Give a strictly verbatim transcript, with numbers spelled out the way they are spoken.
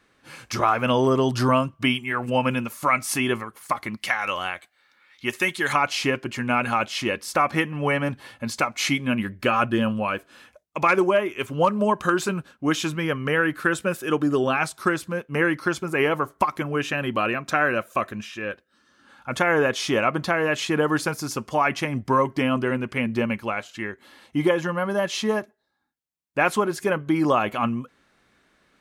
Driving a little drunk, beating your woman in the front seat of her fucking Cadillac. You think you're hot shit, but you're not hot shit. Stop hitting women and stop cheating on your goddamn wife. By the way, if one more person wishes me a Merry Christmas, it'll be the last Christmas, Merry Christmas they ever fucking wish anybody. I'm tired of that fucking shit. I'm tired of that shit. I've been tired of that shit ever since the supply chain broke down during the pandemic last year. You guys remember that shit? That's what it's going to be like on